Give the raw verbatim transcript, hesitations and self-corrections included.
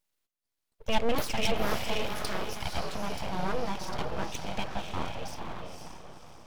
The administration now states that implementing a long list of much bigger authorities.